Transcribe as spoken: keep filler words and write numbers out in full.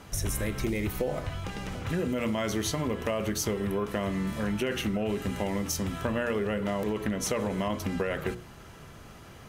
since nineteen eighty-four. Here at Minimizer, some of the projects that we work on are injection molded components, and primarily right now we're looking at several mounting bracket